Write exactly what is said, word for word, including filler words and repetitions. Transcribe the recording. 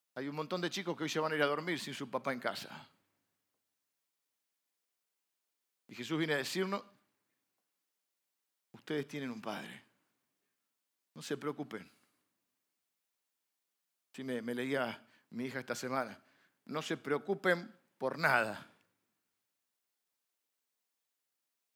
Hay un montón de chicos que hoy se van a ir a dormir sin su papá en casa. Y Jesús viene a decirnos, ustedes tienen un padre. No se preocupen. Sí, me, me leía mi hija esta semana. No se preocupen por nada.